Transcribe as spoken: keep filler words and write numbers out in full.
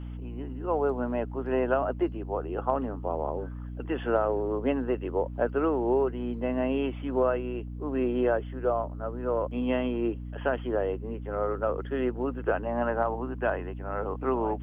ဒီကဝဲဝင်မဲ့ကိုယ်စားလှယ်လောင်းအစ်စ်တွေပေါ့လေအဟောင်းနေမပါပါဘူးအစ်စ်ဆိုတာဟိုမျက်နှာသစ်တွေပေါ့အဲသူတို့ကိုဒီနိုင်ငံရေးစီးပွားရေးဥပဒေရေးရာရှုထောင့်နောက်ပြီးတော့ငြိမ်းချမ်းရေးအစရှိတာတွေဒီနေ့ကျွန်တော်တို့တော့အထွေထွေဘုဒ္ဓတာနိုင်ငံတကာဘုဒ္ဓတာတွေလည်းကျွန်တော်တို့သူတို့